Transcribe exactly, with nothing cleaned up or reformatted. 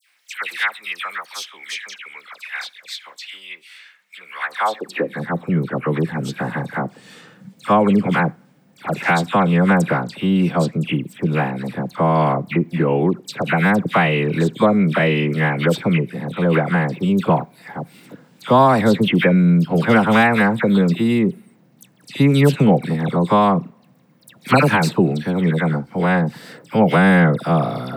สวัสดีครับยินดีต้อนรับเข้าสู่ Mission to the Moon Podcast ตอนที่หนึ่งร้อยเก้าสิบเจ็ดนะครับคุณอยู่กับโรบิน ธรรมอุตสาหะครับก็วันนี้ผมอัดพอดแคสต์ตอนนี้มาจากที่เฮลซิงกิฟินแลนด์นะครับก็เดี๋ยวสัปดาห์หน้าจะไปลิสบอนไปงานเว็บซัมมิตนะครับก็เลยแวะมาที่นี่ก่อนครับก็เฮลซิงกิเป็นผมเคยมาครั้งแรกนะเป็นเมืองที่ที่เงียบสงบนะครับแล้วก็มาตรฐานสูงใช่ไหมครับมีแล้วกันนะเพราะว่าต้องบอกว่าเอ่อ